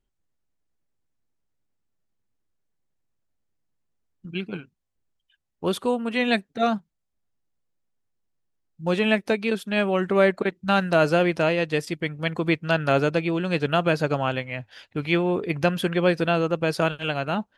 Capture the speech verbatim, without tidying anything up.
बिल्कुल। उसको मुझे नहीं लगता मुझे नहीं लगता कि उसने वॉल्टर वाइट को इतना अंदाजा भी था, या जैसी पिंकमैन को भी इतना अंदाजा था कि वो लोग इतना पैसा कमा लेंगे, क्योंकि वो एकदम से उनके पास इतना ज्यादा पैसा आने लगा था।